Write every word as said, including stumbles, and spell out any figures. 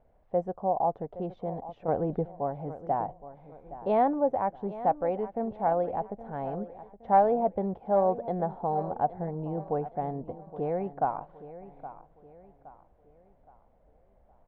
physical altercation shortly before his death. Anne was actually separated from Charlie at the time. Charlie had been killed in the home of her new boyfriend, Gary Goff.